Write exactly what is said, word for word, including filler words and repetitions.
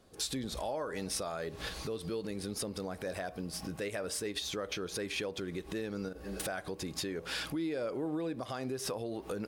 students are inside those buildings and something like that happens, that they have a safe structure, a safe shelter to get them and the, and the faculty too. We, uh, we're really behind this whole